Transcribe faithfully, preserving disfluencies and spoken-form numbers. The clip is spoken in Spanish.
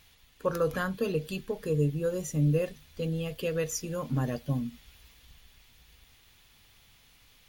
Por lo tanto, el equipo que debió descender tenía que haber sido Marathón.